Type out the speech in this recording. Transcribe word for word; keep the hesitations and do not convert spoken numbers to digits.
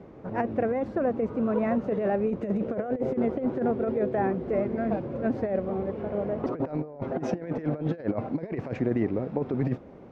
Attraverso la testimonianza della vita, di parole se ne sentono proprio tante, non, non servono le parole. Aspettando gli insegnamenti del Vangelo, magari è facile dirlo, è molto più difficile.